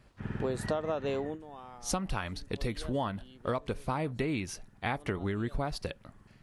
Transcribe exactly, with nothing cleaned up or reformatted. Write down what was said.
Sometimes it takes one or up to five days after we request it.